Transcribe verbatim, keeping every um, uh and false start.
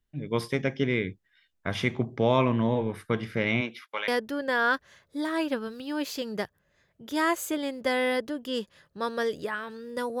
Eu gostei daquele. Achei que o polo novo ficou diferente, ficou legal. ꯑꯗꯨꯅ ꯂꯥꯏꯔꯕ ꯃꯤꯑꯣꯏꯁꯤꯡꯗ gas cylinder ꯑꯗꯨꯒꯤ ꯃꯃꯜ ꯌꯥꯝꯅ